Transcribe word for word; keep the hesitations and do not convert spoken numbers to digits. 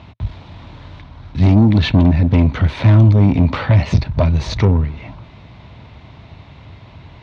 The Englishman had been profoundly impressed by the story.